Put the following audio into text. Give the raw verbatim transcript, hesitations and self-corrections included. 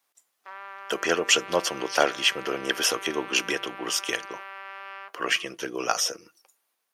"Dopiero przed nocą dotarliśmy do niewysokiego grzbietu górskiego, porośniętego lasem."